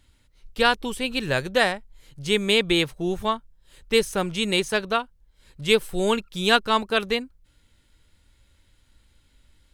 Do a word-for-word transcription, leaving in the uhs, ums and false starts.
क्या तुसें गी लगदा ऐ जे में बेवकूफ आं ते समझी नेईं सकदा जे फोन कि'यां कम्म करदे न?